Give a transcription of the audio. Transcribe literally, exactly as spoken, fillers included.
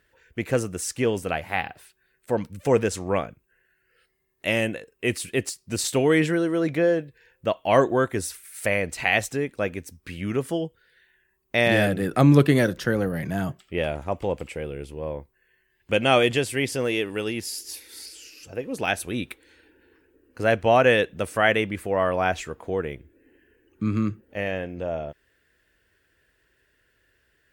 because of the skills that I have for for this run. And it's it's the story is really, really good. The artwork is fantastic. Like, it's beautiful. And yeah, it is. I'm looking at a trailer right now. Yeah, I'll pull up a trailer as well. But no, it just recently it released, I think it was last week. Because I bought it the Friday before our last recording. Mm-hmm. And uh,